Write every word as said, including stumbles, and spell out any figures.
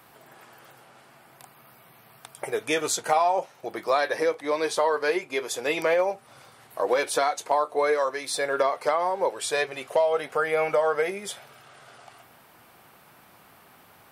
You know, give us a call. We'll be glad to help you on this R V. Give us an email. Our website's parkway R V center dot com. Over seventy quality pre-owned R Vs.